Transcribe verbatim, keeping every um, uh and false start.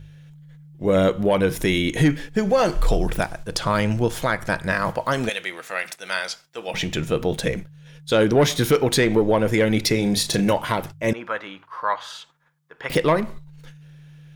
were one of the... Who, who weren't called that at the time. We'll flag that now, but I'm going to be referring to them as the Washington football team. So the Washington football team were one of the only teams to not have anybody cross the picket line.